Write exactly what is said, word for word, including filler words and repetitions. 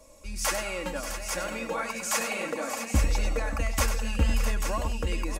He's saying though, tell me why he's saying though. She got that cookie, even broke niggas